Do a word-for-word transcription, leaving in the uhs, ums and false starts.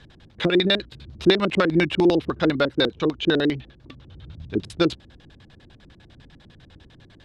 cutting it. Today I'm going to try a new tool for cutting back that choke cherry. It's this